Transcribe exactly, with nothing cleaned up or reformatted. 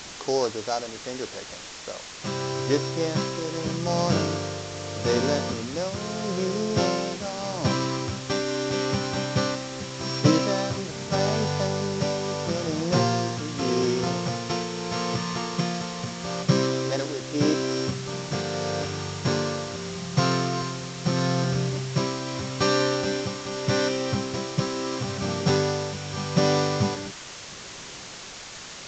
chords without any finger picking. So, just yesterday morning, they let me know you were gone. She's having the same thing they couldn't know for you. And it repeats.